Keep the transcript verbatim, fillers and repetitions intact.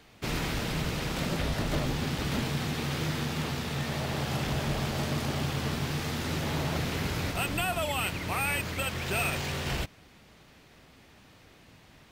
Another one finds the dust.